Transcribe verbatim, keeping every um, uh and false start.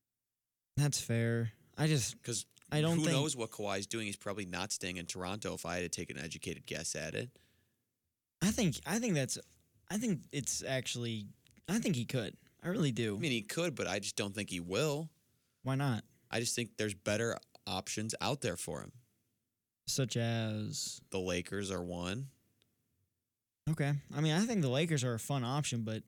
That's fair. I just because I don't. Who think... knows what Kawhi's doing? He's probably not staying in Toronto. If I had to take an educated guess at it, I think I think that's I think it's actually I think he could. I really do. I mean, he could, but I just don't think he will. Why not? I just think there's better options out there for him. Such as? The Lakers are one. Okay. I mean, I think the Lakers are a fun option, but